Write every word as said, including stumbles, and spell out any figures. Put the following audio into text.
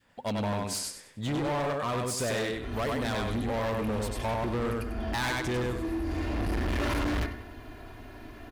amongst, you are, I would say, right now, you are the most popular, active,